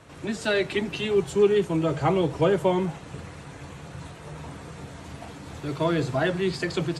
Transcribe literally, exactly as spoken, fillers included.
Nisai Kimchi Utsuri von der Kano Koi Farm. Der Koi ist weiblich, sechsundvierzig